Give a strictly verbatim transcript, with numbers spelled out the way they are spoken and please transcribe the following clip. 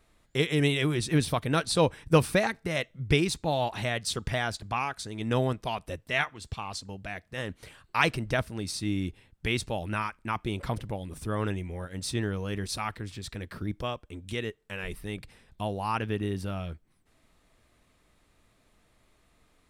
I, I mean, it was it was fucking nuts. So the fact that baseball had surpassed boxing and no one thought that that was possible back then, I can definitely see baseball not not being comfortable on the throne anymore, and sooner or later soccer's just going to creep up and get it. And I think a lot of it is uh